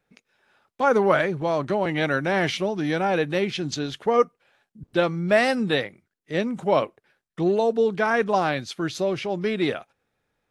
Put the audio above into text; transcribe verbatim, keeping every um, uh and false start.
By the way, while going international, the United Nations is, quote, demanding, end quote, global guidelines for social media.